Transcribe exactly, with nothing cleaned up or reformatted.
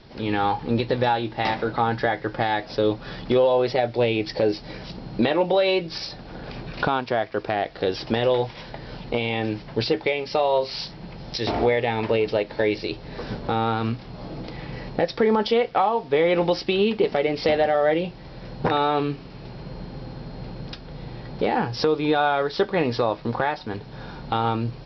you know, and get the value pack or contractor pack, so you'll always have blades, because metal blades, contractor pack, because metal and reciprocating saws just wear down blades like crazy. Um, that's pretty much it. Oh, variable speed, if I didn't say that already. Um, yeah, so the uh, reciprocating saw from Craftsman. Um,